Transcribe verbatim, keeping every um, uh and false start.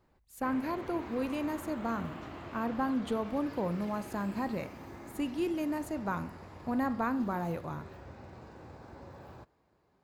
ᱥᱟᱸᱜᱷᱟᱨ ᱫᱚ ᱦᱩᱭ ᱞᱮᱱᱟ ᱥᱮ ᱵᱟᱝ ᱟᱨᱵᱟᱝ ᱡᱚᱵᱚᱱ ᱠᱚ ᱱᱚᱣᱟ ᱥᱟᱸᱜᱷᱟᱨ ᱨᱮ ᱥᱤᱜᱤᱞ ᱞᱮᱱᱟ ᱥᱮ ᱵᱟᱝ ᱚᱱᱟ ᱵᱟᱝ ᱵᱟᱰᱟᱭᱚᱜᱼᱟ ᱾